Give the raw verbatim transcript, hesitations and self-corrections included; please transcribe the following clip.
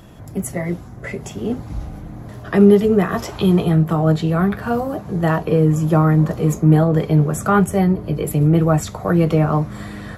It's very pretty. I'm knitting that in Anthology Yarn Co. That is yarn that is milled in Wisconsin. It is a Midwest Corriedale